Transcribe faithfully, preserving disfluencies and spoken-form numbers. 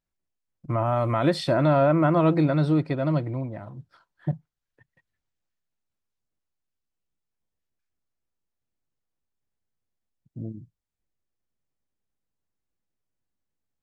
مع معلش، انا اما انا راجل، انا ذوقي كده، انا مجنون يا عم. مم.